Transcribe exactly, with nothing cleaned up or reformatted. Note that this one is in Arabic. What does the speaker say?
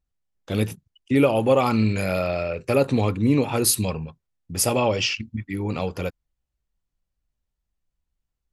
كانت التشكيله عباره عن ثلاث مهاجمين وحارس مرمى ب سبعة وعشرين مليون او ثلاثة.